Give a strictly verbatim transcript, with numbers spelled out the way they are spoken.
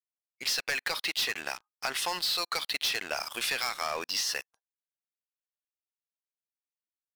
Il s'appelle Corticella, Alfonso Corticella, rue Ferrara au dix-sept.